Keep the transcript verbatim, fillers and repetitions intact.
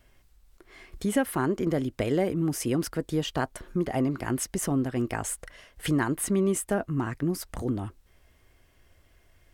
Dieser fand in der Libelle im Museumsquartier statt mit einem ganz besonderen Gast, Finanzminister Magnus Brunner.